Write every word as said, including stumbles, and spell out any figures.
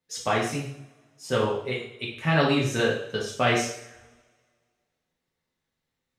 spicy, so it it kinda leaves the the spice